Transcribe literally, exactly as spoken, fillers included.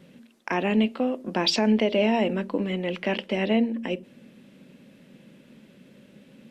Haraneko Basanderea emakumeen elkartearen aipamen.